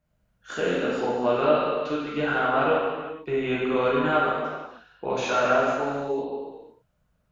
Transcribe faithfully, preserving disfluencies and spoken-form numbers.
خیلی خوب، حالا تو دیگه همه رو به یه گاری نبند، با شرف و